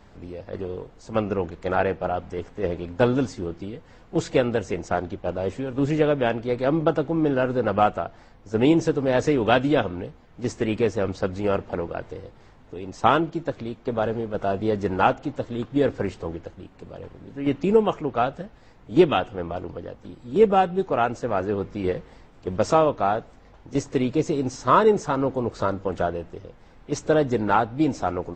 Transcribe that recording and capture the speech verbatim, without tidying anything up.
दिया है, जो समंदरों के किनारे पर आप देखते हैं कि एक दलदल सी होती है, उसके अंदर से इंसान की पैदाइश हुई। और दूसरी जगह बयान किया कि अंबतकुम मिनल अर्द नबाता, जमीन से तुम्हें ऐसे ही उगा दिया हमने जिस तरीके से हम सब्जियां और फल उगाते हैं। तो इंसान की तख्लीक के बारे में बता दिया, जन्नात की तख्लीक भी और फरिश्तों की तख्लीक के बारे में भी। तो ये तीनों मखलूकात हैं, ये बात हमें मालूम हो जाती है। ये बात भी कुरान से वाज़ेह होती है कि बसा औकात जिस तरीके से इंसान इंसानों को नुकसान पहुंचा देते हैं, इस तरह जन्नात भी इंसानों को